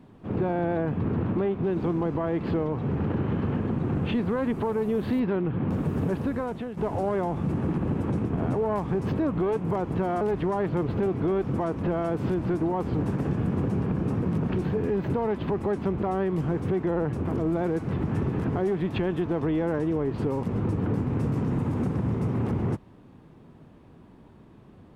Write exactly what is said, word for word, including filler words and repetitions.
the maintenance on my bike, so she's ready for the new season. I still gotta change the oil. Uh, well, it's still good, but uh, mileage-wise I'm still good, but uh, since it was in storage for quite some time, I figure I'll let it. I usually change it every year anyway, so